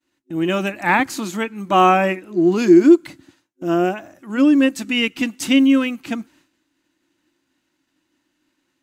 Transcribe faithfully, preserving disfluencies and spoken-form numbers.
And we know that Acts was written by Luke, uh, really meant to be a continuing com-